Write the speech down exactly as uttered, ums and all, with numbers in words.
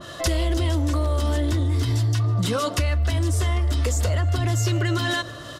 Hacerme un gol. Yo que pensé que esta era para siempre mala.